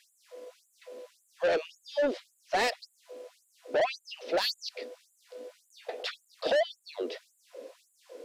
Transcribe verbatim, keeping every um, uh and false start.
Remove that boiling flask. Too cold.